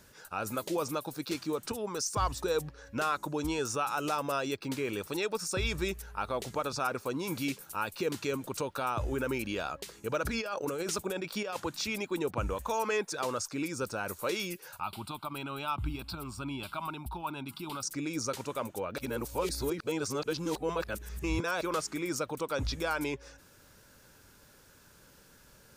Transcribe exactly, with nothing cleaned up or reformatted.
zinakuwa zinakufikia ikiwa tu umesubscribe na kubonyeza alama ya kengele. Fanya hivyo sasa hivi akawa kupata taarifa nyingi kemkem kutoka Wina Media. Bwana, pia unaweza kuniandikia hapo chini kwenye upande wa comment au unasikiliza taarifa hii kutoka maeneo yapi ya Tanzania. Kama ni mkoa niandikie unasikiliza kutoka mkoa gani, na voice wewe unasikiliza kutoka nchi gani.